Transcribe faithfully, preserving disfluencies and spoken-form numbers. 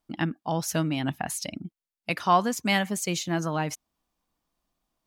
I'm also manifesting. I call this manifestation as a life.